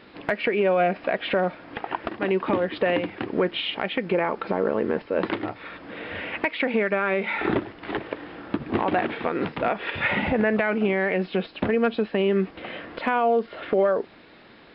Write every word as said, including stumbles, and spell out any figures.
extra E O S, extra my new color stay, which I should get out because I really miss this stuff. Extra hair dye, all that fun stuff. And then down here is just pretty much the same towels for